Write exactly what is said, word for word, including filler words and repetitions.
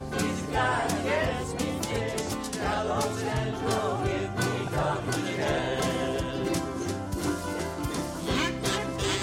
He's got to get me fish. Hello Central, give me company.